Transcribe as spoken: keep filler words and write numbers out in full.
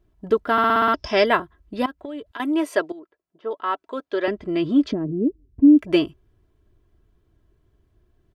दुकान, थैला या कोई अन्य सबूत जो आपको तुरंत नहीं चाहिए, फेंक दें।